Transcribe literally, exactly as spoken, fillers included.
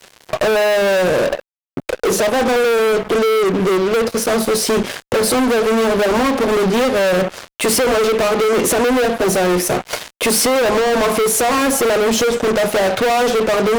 Euh, ça va dans l'autre sens aussi. Personne va venir vers moi pour me dire, euh, tu sais, moi j'ai pardonné, ça m'énerve quand ça arrive ça. Tu sais, moi on m'a fait ça, c'est la même chose qu'on t'a fait à toi, je l'ai pardonné,